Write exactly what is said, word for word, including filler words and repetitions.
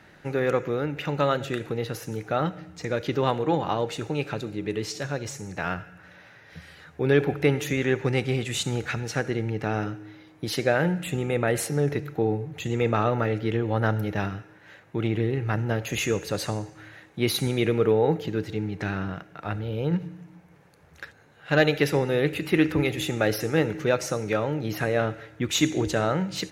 성도 여러분, 평강한 주일 보내셨습니까? 제가 기도함으로 아홉 시 홍익 가족 예배를 시작하겠습니다. 오늘 복된 주일을 보내게 해주시니 감사드립니다. 이 시간 주님의 말씀을 듣고 주님의 마음 알기를 원합니다. 우리를 만나 주시옵소서. 예수님 이름으로 기도드립니다. 아멘. 하나님께서 오늘 큐티를 통해 주신 말씀은 구약성경 이사야 육십오 장 십